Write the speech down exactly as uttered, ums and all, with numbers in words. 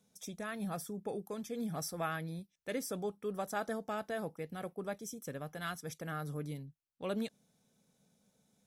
Sčítání hlasů po ukončení hlasování, tedy sobotu dvacátého pátého května roku dva tisíce devatenáct ve čtrnáct hodin. Volební